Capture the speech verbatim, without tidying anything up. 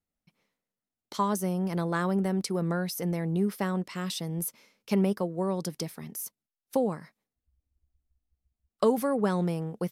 Pausing and allowing them to immerse in their newfound passions can make a world of difference. Four, overwhelming with